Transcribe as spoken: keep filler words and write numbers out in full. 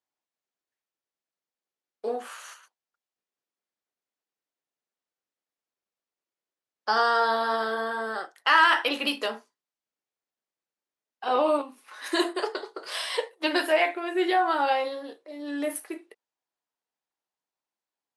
Uf. Ah, ah, el grito. Oh. Yo no sabía cómo se llamaba el, el escritor.